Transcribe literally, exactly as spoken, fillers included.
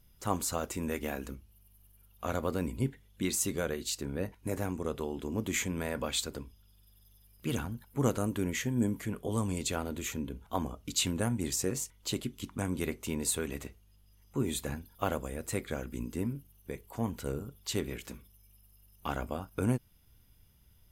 Tam saatinde geldim. Arabadan inip bir sigara içtim ve neden burada olduğumu düşünmeye başladım. Bir an buradan dönüşün mümkün olamayacağını düşündüm ama içimden bir ses çekip gitmem gerektiğini söyledi. Bu yüzden arabaya tekrar bindim ve kontağı çevirdim. Araba öne